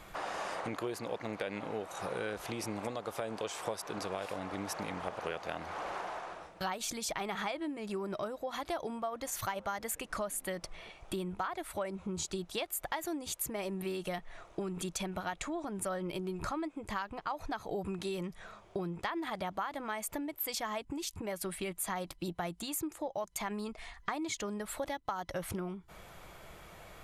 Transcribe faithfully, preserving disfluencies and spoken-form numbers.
in Größenordnung dann auch äh, Fliesen runtergefallen durch Frost und so weiter und die mussten eben repariert werden. Reichlich eine halbe Million Euro hat der Umbau des Freibades gekostet. Den Badefreunden steht jetzt also nichts mehr im Wege. Und die Temperaturen sollen in den kommenden Tagen auch nach oben gehen. Und dann hat der Bademeister mit Sicherheit nicht mehr so viel Zeit wie bei diesem Vororttermin eine Stunde vor der Badöffnung.